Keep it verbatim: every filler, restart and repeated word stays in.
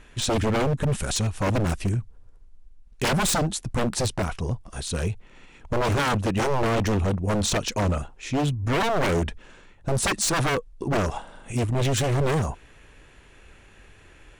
Save your own confessor, Father Matthew. Ever since the Prince's battle, I say, when we heard that young Nigel had won such honour, she has borrowed, and sits ever, well, even as you see her now.